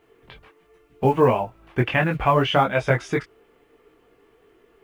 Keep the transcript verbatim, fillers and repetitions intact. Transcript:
Overall, the Canon PowerShot S X six